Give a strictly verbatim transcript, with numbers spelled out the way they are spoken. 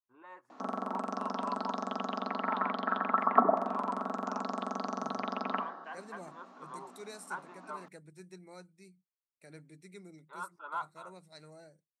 لازم يا ابني ما الدكتور يا اسطى الدكاتره اللي كانت بتدي المواد دي كانت بتيجي من يا القسم بتاع سلام. كهرباء في حلوان.